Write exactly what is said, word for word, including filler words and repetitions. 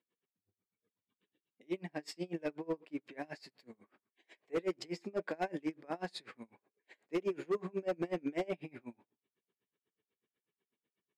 ان حسین لبوں کی پیاس تو تیرے جسم کا لباس ہوں، تیری روح میں میں میں ہی ہوں۔